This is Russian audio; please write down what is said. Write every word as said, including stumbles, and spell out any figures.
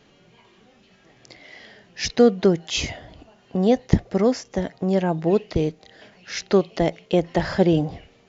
что дочь нет просто не работает что то эта хрень